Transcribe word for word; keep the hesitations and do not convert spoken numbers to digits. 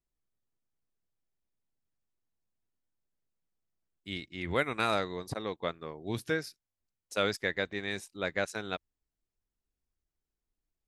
Y, y bueno, nada, Gonzalo, cuando gustes, sabes que acá tienes la casa en la